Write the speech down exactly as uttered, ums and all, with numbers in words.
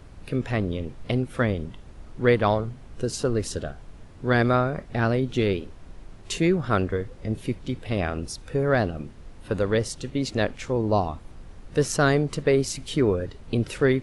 companion and friend, Redon the solicitor. Ramo Ali G, two hundred fifty pounds per annum for the rest of his natural life, the same to be secured in three